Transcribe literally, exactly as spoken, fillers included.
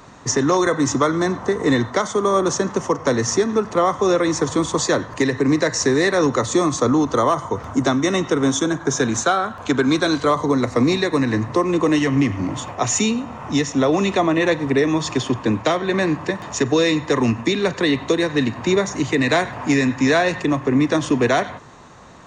Se logra principalmente, en el caso de los adolescentes, fortaleciendo el trabajo de reinserción social, que les permita acceder a educación, salud, trabajo y también a intervención especializada que permitan el trabajo con la familia, con el entorno y con ellos mismos. Así, y es la única manera que creemos que sustentablemente se puede interrumpir las trayectorias delictivas y generar identidades que nos permitan superar